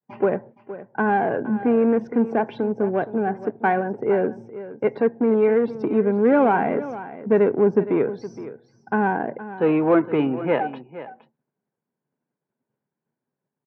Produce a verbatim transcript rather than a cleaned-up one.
with uh, the misconceptions of what domestic violence is. It took me years to even realize that it was abuse. Uh, so you weren't being hit?